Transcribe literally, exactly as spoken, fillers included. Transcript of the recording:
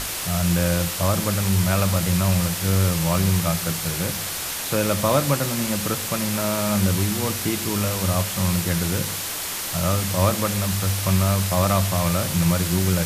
அந்த power button மேலே பார்த்தீங்கன்னா உங்களுக்கு வால்யூம் ராக்கர்ஸ் இருக்குது. ஸோ இதில் பவர் பட்டனை நீங்கள் ப்ரெஸ் பண்ணிங்கன்னா அந்த விவோ டி டூவில் ஒரு ஆப்ஷன் ஒன்று கேட்டுது. அதாவது பவர் பட்டனை ப்ரெஸ் பண்ணால் பவர் ஆஃப் ஆகலை, இந்த மாதிரி கூகுள்